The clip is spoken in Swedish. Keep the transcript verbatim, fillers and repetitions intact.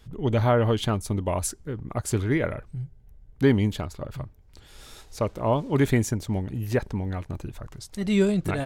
Och det här har ju känts som det bara accelererar. Mm. Det är min känsla i alla fall. Så att, ja, och det finns inte så många, jättemånga alternativ faktiskt. Nej, det gör ju inte Nej.